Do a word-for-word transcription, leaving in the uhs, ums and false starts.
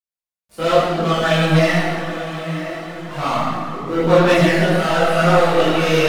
सब उतना नहीं है। हाँ ऊपर में है तो सारा सारा